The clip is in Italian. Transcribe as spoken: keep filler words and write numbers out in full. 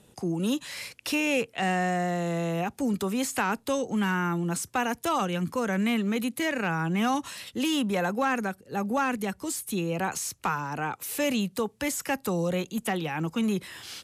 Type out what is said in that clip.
che eh, appunto vi è stato una, una sparatoria ancora nel Mediterraneo. Libia, la guardia, la guardia costiera spara, ferito pescatore italiano. Quindi